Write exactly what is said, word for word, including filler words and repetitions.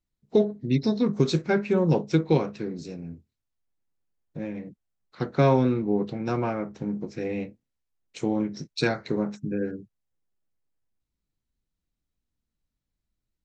꼭 미국을 고집할 필요는 없을 것 같아요, 이제는. 네. 가까운 뭐 동남아 같은 곳에 좋은 국제학교 같은 데